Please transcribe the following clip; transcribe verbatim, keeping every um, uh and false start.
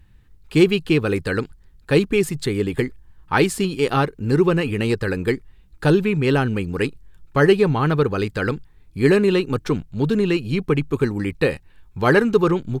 KVK வலைதளம், கைபேசிச் செயலிகள், ICAR நிறுவன இணையதளங்கள், கல்வி மேலாண்மை முறை, பழைய மாணவர் வலைதளம், இளநிலை மற்றும் முதுநிலை இ படிப்புகள் உள்ளிட்ட வளர்ந்து வரும்